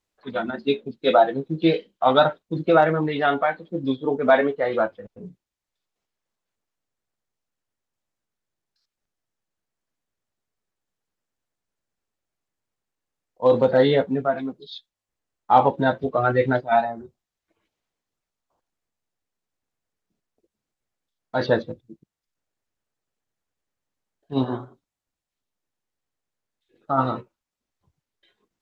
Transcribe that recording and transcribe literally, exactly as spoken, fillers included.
को जानना चाहिए खुद के बारे में, क्योंकि अगर खुद के बारे में हम नहीं जान पाए तो फिर दूसरों के बारे में क्या ही बात करेंगे। और बताइए अपने बारे में कुछ, आप अपने आप को कहाँ देखना चाह रहे हैं अभी। अच्छा अच्छा ठीक है। हम्म हम्म। हाँ हाँ।